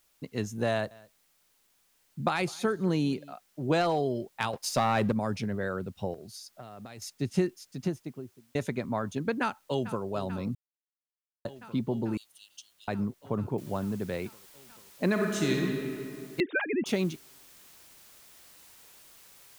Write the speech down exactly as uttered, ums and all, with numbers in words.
is that by certainly uh, well outside the margin of error of the polls, uh, by stati statistically significant margin, but not overwhelming, no, no. people believe Biden, quote unquote, won the debate. And number two, it's not going to change